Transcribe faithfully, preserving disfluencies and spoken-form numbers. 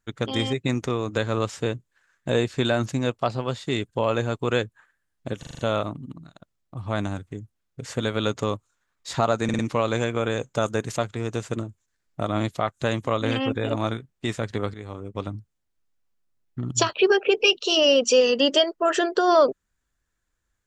পরীক্ষা হ্যাঁ। দিয়েছি, কিন্তু দেখা যাচ্ছে এই ফ্রিল্যান্সিং এর পাশাপাশি পড়ালেখা করে এটা উম, হয় না আর কি। ছেলেপেলে তো সারাদিন দিন পড়ালেখা করে, তাদের চাকরি হইতেছে না। আর আমি পার্ট টাইম পড়ালেখা করে উম, আমার কি চাকরি বাকরি হবে বলেন? হুম। চাকরি বাকরিতে কি, যে রিটেন পর্যন্ত